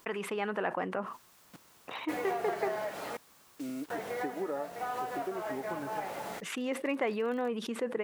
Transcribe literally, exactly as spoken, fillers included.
Dice, ya no te la cuento. ¿Segura? ¿Por qué te lo equivoco en eso? Sí, es treinta y uno y dijiste